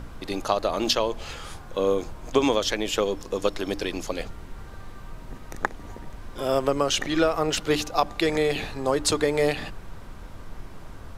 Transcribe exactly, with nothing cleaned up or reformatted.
den Kader anschaue, äh, würden wir wahrscheinlich schon ein Wörtchen mitreden vorne. Äh, wenn man Spieler anspricht, Abgänge, Neuzugänge,